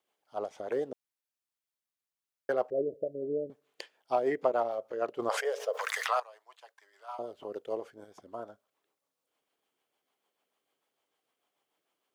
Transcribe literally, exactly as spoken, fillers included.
a las arenas. La playa está muy bien ahí para pegarte una fiesta, porque claro, hay mucha actividad, sobre todo los fines de semana.